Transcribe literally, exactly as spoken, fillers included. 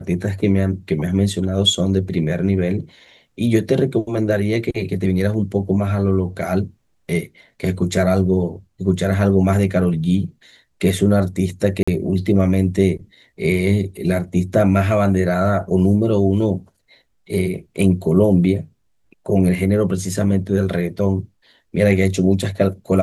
artistas que me, han- que me has mencionado son de primer nivel y yo te recomendaría que, que te vinieras un poco más a lo local, eh, que escuchar algo, escucharas algo más de Karol G, que es una artista que últimamente es la artista más abanderada o número uno eh, en Colombia con el género precisamente del reggaetón. Mira que ha hecho muchas cal-